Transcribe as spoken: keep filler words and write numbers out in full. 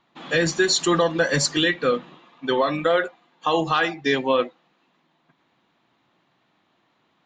As they stood on the escalator, they wondered how high they were.